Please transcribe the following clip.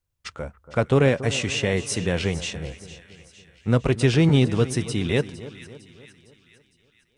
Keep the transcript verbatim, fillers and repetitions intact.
которая ощущает себя женщиной. На протяжении двадцати лет